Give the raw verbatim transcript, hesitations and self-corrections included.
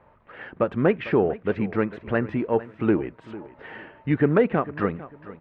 But make sure that he drinks plenty of fluids. You can make up drink